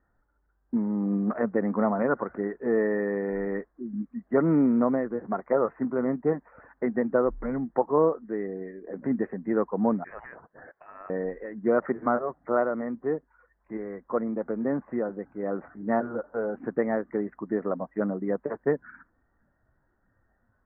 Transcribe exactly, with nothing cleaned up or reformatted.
De ninguna manera, porque eh, yo no me he desmarcado, simplemente he intentado poner un poco de, en fin, de sentido común. Eh, yo he afirmado claramente que, con independencia de que al final eh, se tenga que discutir la moción el día trece,